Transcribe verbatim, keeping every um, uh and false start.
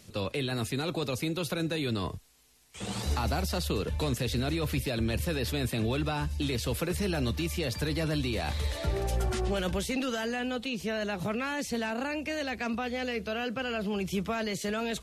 En la Nacional cuatrocientos treinta y uno. Adarsa Sur, concesionario oficial Mercedes-Benz en Huelva, les ofrece la noticia estrella del día. Bueno, pues sin duda la noticia de la jornada es el arranque de la campaña electoral para las municipales. Se lo han